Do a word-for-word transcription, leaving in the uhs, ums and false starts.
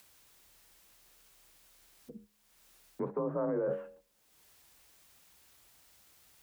مصطفى فهمي بس.